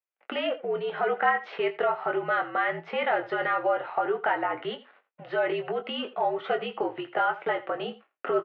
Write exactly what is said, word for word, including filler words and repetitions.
उनीहरूका क्षेत्रहरूमा मान्छे र जनावरहरूका लागि जडीबुटी औषधिको विकासलाई पनि